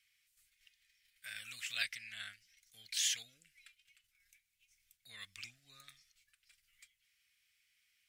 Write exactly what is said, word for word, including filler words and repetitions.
Uh, looks like an uh, old soul or a blue uh,